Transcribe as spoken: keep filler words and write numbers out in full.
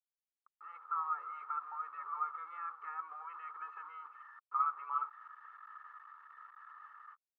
एक तो एक आध मूवी देख लूँगा, क्योंकि यार क्या है, मूवी देखने से भी थोड़ा दिमाग